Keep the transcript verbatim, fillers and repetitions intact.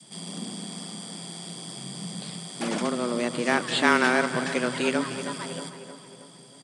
De acuerdo, lo voy a tirar. Se van a ver por qué lo tiro.